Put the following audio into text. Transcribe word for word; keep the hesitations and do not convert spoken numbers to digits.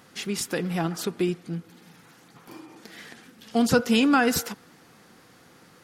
Geschwister im Herrn zu beten. Unser Thema ist